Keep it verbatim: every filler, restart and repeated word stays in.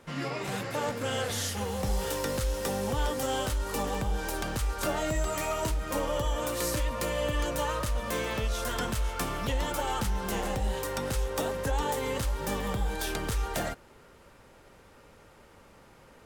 Я попрошу у облаков твою любовь себе навечно. Небо мне подарит ночь.